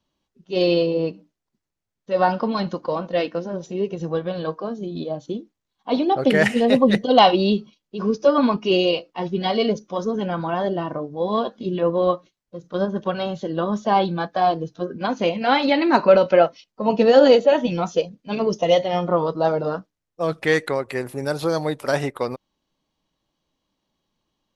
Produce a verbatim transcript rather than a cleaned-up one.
que se van como en tu contra y cosas así, de que se vuelven locos y así. Hay una Ok. película, hace poquito la vi, y justo como que al final el esposo se enamora de la robot y luego la esposa se pone celosa y mata al esposo. No sé, no, ya no me acuerdo, pero como que veo de esas y no sé, no me gustaría tener un robot, la verdad. Ok, como que el final suena muy trágico, ¿no?